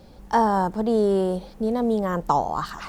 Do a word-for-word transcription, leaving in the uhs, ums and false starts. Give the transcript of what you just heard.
เอ่อพอดีนี่น่ะมีงานต่ออะค่ะ